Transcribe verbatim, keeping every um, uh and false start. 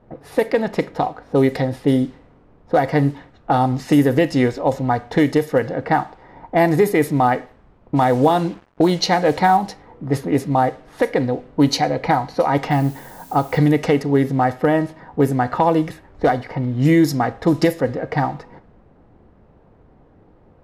second TikTok. So you can see, so I can um, see the videos of my two different accounts. And this is my my one WeChat account. This is my second WeChat account. So I can uh, communicate with my friends, with my colleagues. So I can use my two different accounts.